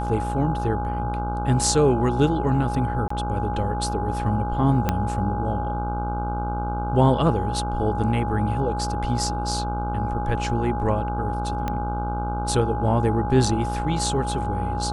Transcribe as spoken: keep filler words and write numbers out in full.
they formed their bank, and so were little or nothing hurt by the darts that were thrown upon them from the wall, while others pulled the neighboring hillocks to pieces, and perpetually brought earth to them, so that while they were busy three sorts of ways,